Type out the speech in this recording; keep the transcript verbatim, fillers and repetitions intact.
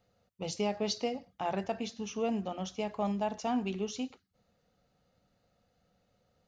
Besteak beste, arreta piztu zuen Donostiako hondartzan biluzik.